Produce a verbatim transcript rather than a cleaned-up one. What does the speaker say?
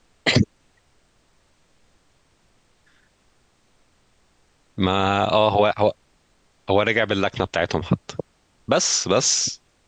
ما اه هو هو هو رجع باللكنه بتاعتهم حتى. بس بس